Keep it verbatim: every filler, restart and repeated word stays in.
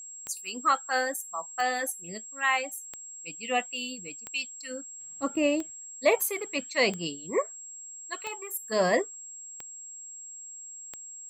string hoppers, hoppers, milk rice, veggie roti, veggie pittu. Okay, let's see the picture again. Look at this girl.